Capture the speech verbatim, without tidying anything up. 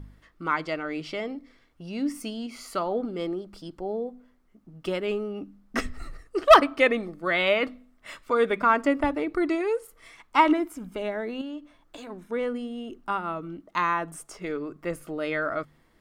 my generation, you see so many people getting like getting red for the content that they produce, and it's very it really um adds to this layer of